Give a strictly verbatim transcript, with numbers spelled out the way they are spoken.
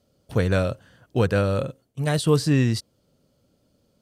回了我的应该说是